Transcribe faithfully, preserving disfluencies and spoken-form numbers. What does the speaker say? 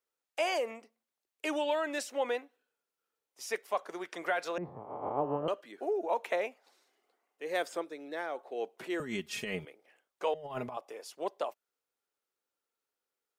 And it will earn this woman the sick fuck of the week. Congratulations. I'll one-up you. Ooh, okay. They have something now called period shaming. Go on about this. What the f-